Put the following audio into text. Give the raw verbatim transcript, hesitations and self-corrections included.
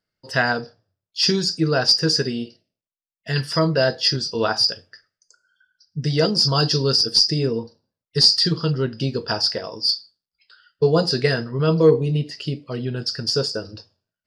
tab, choose elasticity, and from that choose elastic. The Young's modulus of steel is two hundred gigapascals. But once again, remember we need to keep our units consistent.